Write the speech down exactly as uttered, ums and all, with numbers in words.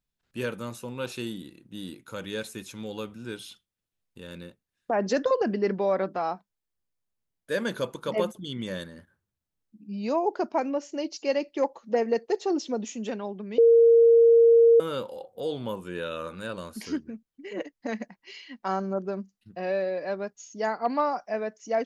Bir yerden sonra şey bir kariyer seçimi olabilir. Yani Bence de olabilir bu arada. deme, kapı Dev- kapatmayayım yani. Yo, kapanmasına hiç gerek yok. Devlette çalışma düşüncen oldu mu? Hı, o- olmadı ya, ne yalan söyleyeyim. Anladım. Ee, evet ya, ama evet ya,